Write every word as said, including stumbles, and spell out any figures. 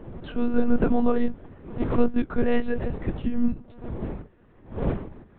choses, notamment dans les écoles de collège. Est-ce que tu